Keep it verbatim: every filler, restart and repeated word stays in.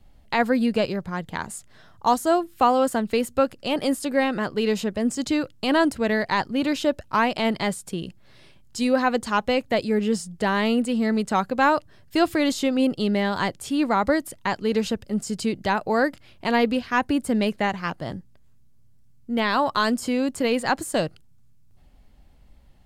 wherever you get your podcasts. Also, follow us on Facebook and Instagram at Leadership Institute and on Twitter at Leadership I N S T. Do you have a topic that you're just dying to hear me talk about? Feel free to shoot me an email at t roberts at leadership institute dot org, and I'd be happy to make that happen. Now, on to today's episode.